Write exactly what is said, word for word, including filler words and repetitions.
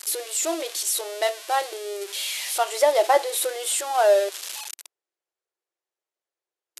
solutions, mais qui sont même pas les... Enfin, je veux dire, il n'y a pas de solution... Euh...